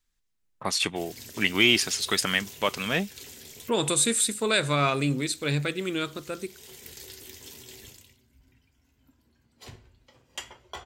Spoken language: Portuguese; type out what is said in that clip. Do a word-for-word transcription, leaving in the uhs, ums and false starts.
Faço tipo linguiça, essas coisas também, bota no meio? Pronto, se, se for levar linguiça, por exemplo, vai diminuir a quantidade de.